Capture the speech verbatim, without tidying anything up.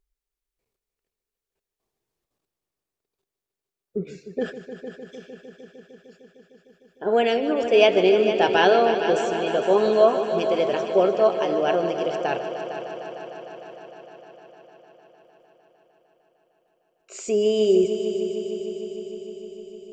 Ah, bueno, a mí me gustaría tener un tapado que si me lo pongo me teletransporto al lugar donde quiero estar. Sí,